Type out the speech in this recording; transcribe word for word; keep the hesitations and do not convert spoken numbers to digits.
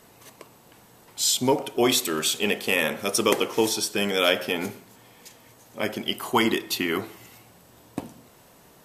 Smoked oysters in a can. That's about the closest thing that I can I can equate it to.